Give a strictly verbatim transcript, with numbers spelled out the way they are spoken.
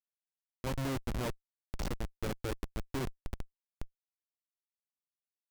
one way to help